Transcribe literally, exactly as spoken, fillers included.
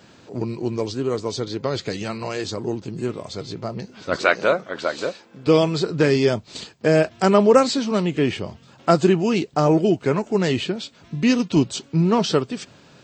un, un dels llibres del Sergi Pàmies, que ja no és l'últim llibre del Sergi Pàmies. Exacte, exacte. Doncs deia, eh, enamorar-se és una mica això, atribuir a algú que no coneixes virtuts no certificades